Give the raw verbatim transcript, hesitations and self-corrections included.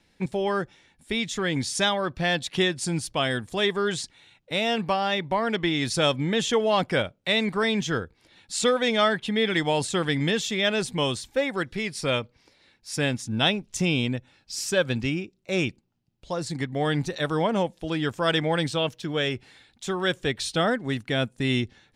for, featuring Sour Patch Kids-inspired flavors, and by Barnaby's of Mishawaka and Granger, serving our community while serving Michiana's most favorite pizza since nineteen seventy-eight. Pleasant good morning to everyone. Hopefully your Friday morning's off to a terrific start. We've got the